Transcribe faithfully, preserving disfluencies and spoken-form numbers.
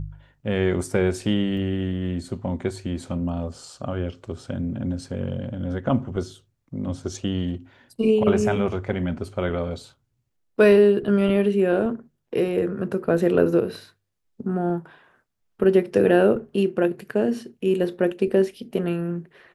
Eh, ustedes sí, supongo que sí son más abiertos en, en ese, en ese campo. Pues no sé si cuáles sean los Sí, requerimientos para graduarse. pues en mi universidad eh, me tocó hacer las dos, como proyecto de grado y prácticas, y las prácticas que tienen